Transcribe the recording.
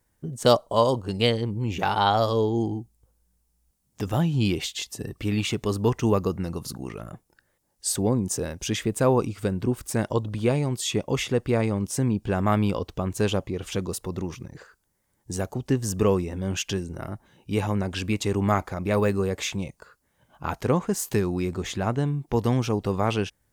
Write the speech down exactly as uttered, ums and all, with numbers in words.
co ogniem ział. Dwaj jeźdźcy pieli się po zboczu łagodnego wzgórza. Słońce przyświecało ich wędrówce, odbijając się oślepiającymi plamami od pancerza pierwszego z podróżnych. Zakuty w zbroję mężczyzna jechał na grzbiecie rumaka, białego jak śnieg, a trochę z tyłu jego śladem podążał towarzysz